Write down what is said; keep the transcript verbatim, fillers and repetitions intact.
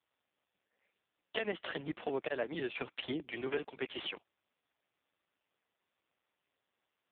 Canestrini provoqua la mise sur pied d'une nouvelle compétition.